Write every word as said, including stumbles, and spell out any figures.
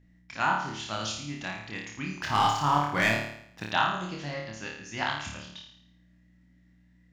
Grafisch war das Spiel dank der Dreamcast-Hardware für damalige Verhältnisse sehr ansprechend.